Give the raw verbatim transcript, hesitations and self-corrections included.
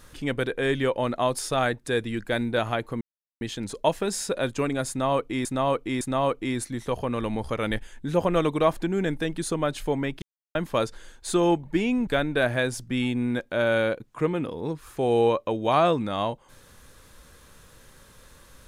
A bit earlier on outside uh, the Uganda High Commission's office. Uh, joining us now is now is now is Lihlohonolo Mogorane. Lihlohonolo, good afternoon, and thank you so much for making time for us. So, being Uganda has been a criminal for a while now.